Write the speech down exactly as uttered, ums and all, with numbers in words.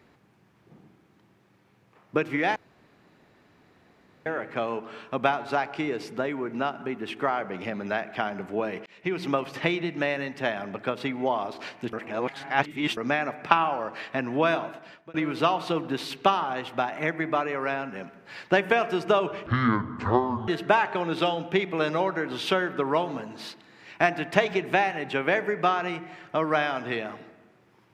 But if you ask Jericho about Zacchaeus, they would not be describing him in that kind of way. He was the most hated man in town because he was a man of power and wealth. But he was also despised by everybody around him. They felt as though he had turned his back on his own people in order to serve the Romans and to take advantage of everybody around him.